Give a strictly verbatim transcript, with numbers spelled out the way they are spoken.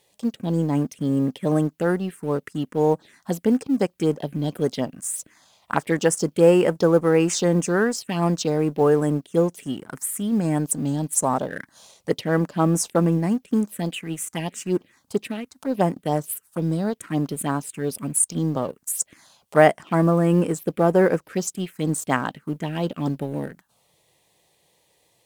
in twenty nineteen, killing thirty-four people, has been convicted of negligence. After just a day of deliberation, jurors found Jerry Boylan guilty of seaman's manslaughter. The term comes from a nineteenth century statute to try to prevent deaths from maritime disasters on steamboats. Brett Harmeling is the brother of Christy Finstad, who died on board.